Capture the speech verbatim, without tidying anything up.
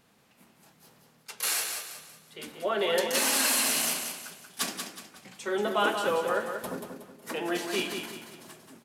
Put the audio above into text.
Take one in, turn the box over, and repeat.